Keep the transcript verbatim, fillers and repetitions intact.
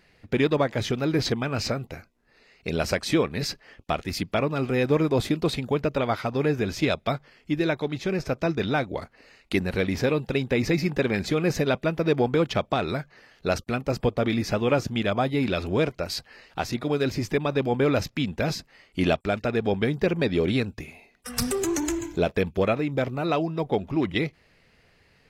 periodo vacacional de Semana Santa. En las acciones participaron alrededor de doscientos cincuenta trabajadores del C I A P A y de la Comisión Estatal del Agua, quienes realizaron treinta y seis intervenciones en la planta de bombeo Chapala, las plantas potabilizadoras Miravalle y Las Huertas, así como en el sistema de bombeo Las Pintas y la planta de bombeo Intermedio Oriente. La temporada invernal aún no concluye,